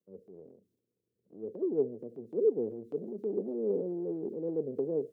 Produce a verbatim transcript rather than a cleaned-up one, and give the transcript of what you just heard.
Y así, pues, funciona, pues, funciona muy bien el, el, el elemento web.